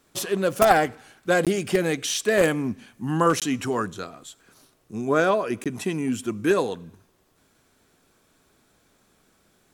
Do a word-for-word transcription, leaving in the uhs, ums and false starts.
in the fact that he can extend mercy towards us? Well, it continues to build.